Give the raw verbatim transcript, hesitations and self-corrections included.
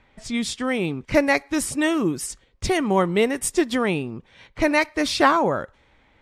you stream. Connect the snooze. ten more minutes to dream. Connect the shower.